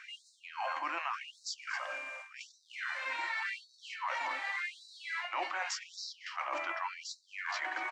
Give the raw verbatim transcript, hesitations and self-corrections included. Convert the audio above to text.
Put an eye on no pencils, enough to draw as you can.